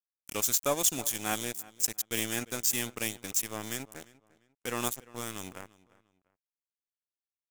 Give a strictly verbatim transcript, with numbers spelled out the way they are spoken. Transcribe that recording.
Los estados emocionales se experimentan siempre intensivamente, pero no se pueden nombrar.